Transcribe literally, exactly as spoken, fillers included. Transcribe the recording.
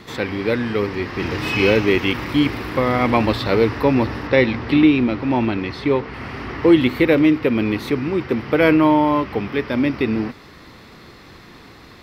Saludarlos desde la ciudad de Arequipa. Vamos a ver cómo está el clima, cómo amaneció. Hoy ligeramente amaneció muy temprano, completamente nublado.